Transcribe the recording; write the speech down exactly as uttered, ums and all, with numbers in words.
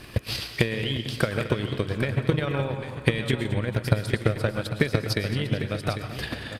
えー、いい機会だということでね、本当にあの、えー、準備もねたくさんしてくださいまして、撮影になりました。